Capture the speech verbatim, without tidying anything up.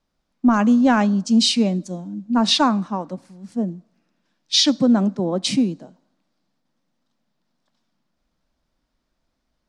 玛利亚已经选择那上好的福分，是不能夺去的。